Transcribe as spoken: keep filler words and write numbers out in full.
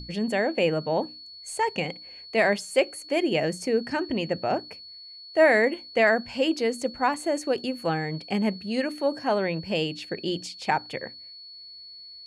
versions are available. Second, there are six videos to accompany the book. Third, there are pages to process what you've learned and a beautiful coloring page for each chapter.